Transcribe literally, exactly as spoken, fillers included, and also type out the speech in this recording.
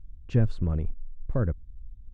Jeff's money, part of